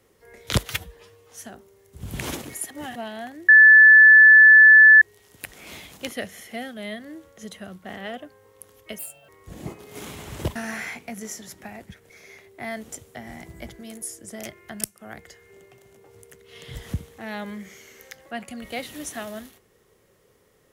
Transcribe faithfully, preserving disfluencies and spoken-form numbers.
So, someone gives her a feeling, is it her bad? It's, uh, it's disrespect, and uh, it means they are not correct. Um, when communication with someone